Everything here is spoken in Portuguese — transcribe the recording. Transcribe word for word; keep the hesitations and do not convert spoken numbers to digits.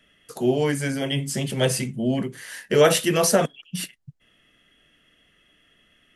coisas, onde a gente se sente mais seguro. Eu acho que nossa